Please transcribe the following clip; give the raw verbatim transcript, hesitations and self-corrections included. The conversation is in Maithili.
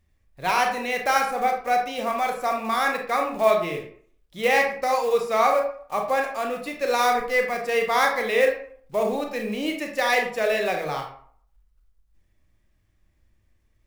राजनेता सभक प्रति हमर सम्मान कम भऽ गेल, किएक तऽ ओसभ अपन अनुचित लाभकेँ बचयबाक लेल बहुत नीच चालि चलय लगलाह।